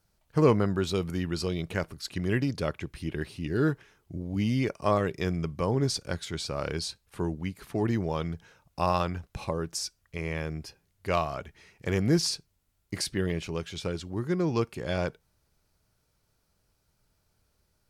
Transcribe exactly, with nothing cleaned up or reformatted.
Hello, members of the Resilient Catholics community. Doctor Peter here. We are in the bonus exercise for week forty-one on parts and God. And in this experiential exercise, we're going to look at